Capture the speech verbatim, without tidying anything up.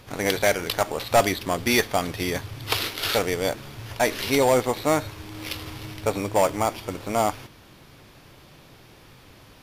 I think I just added a couple of stubbies to my beer fund here. It's got to be about eight kilos or so. Doesn't look like much, but it's enough.